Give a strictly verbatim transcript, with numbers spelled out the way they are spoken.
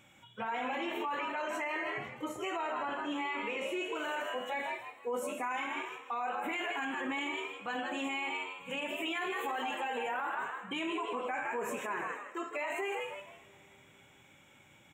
Primary follicle cell, उसके बाद बनती हैं वेसिकुलर पुटक कोशिकाएं और फिर अंत में बनती हैं ग्रेफियन फॉलिकल या डिम्ब पुटक कोशिकाएं। तो कैसे